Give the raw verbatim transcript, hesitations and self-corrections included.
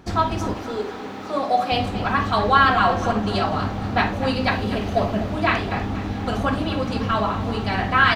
ชอบที่สุดคือคือโอเคถือว่าถ้าเขาว่าเราคนเดียวอะแบบคุยกันอย่างมีเหตุผลเหมือนผู้ใหญ่แบบเหมือนคนที่มีวุฒิภาวะคุยกันได้